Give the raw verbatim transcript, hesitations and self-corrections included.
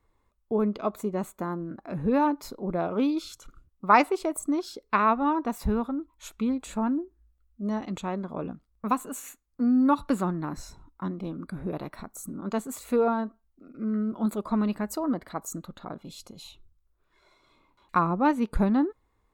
Und ob sie das dann hört oder riecht, weiß ich jetzt nicht, aber das Hören spielt schon eine entscheidende Rolle. Was ist noch besonders an dem Gehör der Katzen? Und das ist für mh, unsere Kommunikation mit Katzen total wichtig. Aber sie können